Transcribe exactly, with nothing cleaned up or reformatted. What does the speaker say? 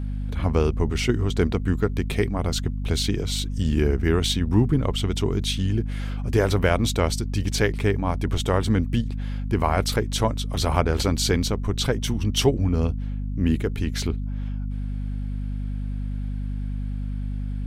har været på besøg hos dem, der bygger det kamera, der skal placeres i uh, Vera C. Rubin-observatoriet i Chile. Og det er altså verdens største digitalkamera. Det er på størrelse med en bil. Det vejer tre tons, og så har det altså en sensor på tre tusind to hundrede megapixel.